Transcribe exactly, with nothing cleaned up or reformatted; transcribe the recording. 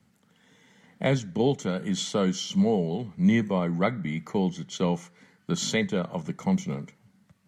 As Balta is so small, nearby Rugby calls itself the centre of the continent.